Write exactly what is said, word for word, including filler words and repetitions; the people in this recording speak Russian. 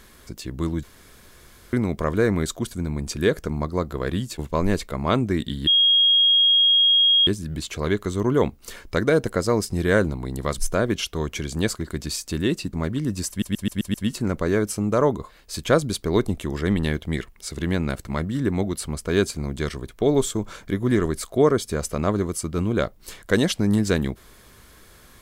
Кстати, был машина, управляемая искусственным интеллектом, могла говорить, выполнять команды и ездить без человека за рулем. Тогда это казалось нереальным, и невозможно представить, что через несколько десятилетий автомобили действительно появятся на дорогах. Сейчас беспилотники уже меняют мир. Современные автомобили могут самостоятельно удерживать полосу, регулировать скорость и останавливаться до нуля. Конечно, нельзя не